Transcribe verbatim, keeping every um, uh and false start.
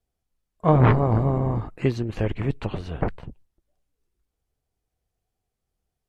Ah ah ah! Izem terkeb-it texzalt.